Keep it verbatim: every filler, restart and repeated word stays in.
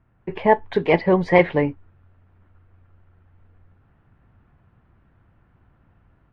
a cab to get home safely.